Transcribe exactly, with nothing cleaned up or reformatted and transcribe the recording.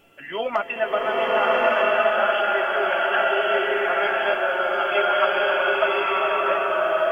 اليوم عطينا البرنامج